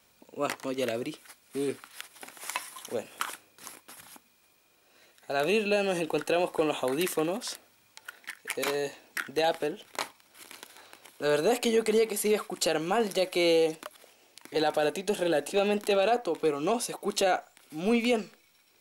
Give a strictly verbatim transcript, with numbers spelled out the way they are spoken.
Bueno, no, ya la abrí. Uh. Bueno. Al abrirla nos encontramos con los audífonos eh, de Apple. La verdad es que yo creía que se iba a escuchar mal, ya que el aparatito es relativamente barato, pero no, se escucha muy bien.